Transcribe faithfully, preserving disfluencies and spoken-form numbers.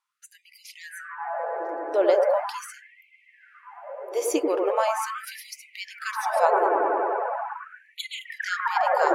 Asta mică frază. Dolet conchise. Desigur, numai să nu fi fost împiedicat să o facă. Ce ne-ar putea împiedica?